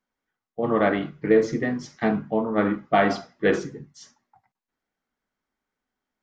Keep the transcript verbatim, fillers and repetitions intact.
honorary presidents and honorary vice presidents.